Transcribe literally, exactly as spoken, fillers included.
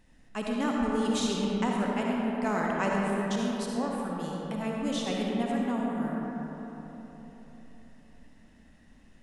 I do not believe she had ever any regard either for James or for me, and I wish I had never known her.